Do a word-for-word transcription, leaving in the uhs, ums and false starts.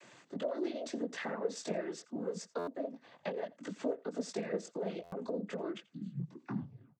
The doorway to the tower stairs was open, and at the foot of the stairs lay Uncle George.